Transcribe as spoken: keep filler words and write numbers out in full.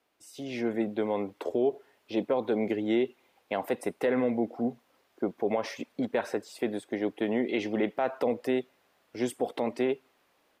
si je vais demander trop, j'ai peur de me griller. Et en fait, c'est tellement beaucoup que pour moi, je suis hyper satisfait de ce que j'ai obtenu. Et je voulais pas tenter juste pour tenter.